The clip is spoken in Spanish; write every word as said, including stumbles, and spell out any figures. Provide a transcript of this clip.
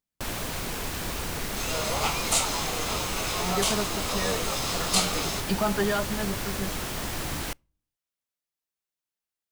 Yo solo escuché horizonte. ¿Y cuánto llevas en ese proceso?